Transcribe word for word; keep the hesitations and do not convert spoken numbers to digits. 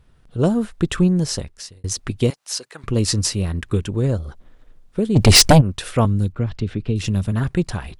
Love between the sexes begets a complacency and goodwill, very distinct from the gratification of an appetite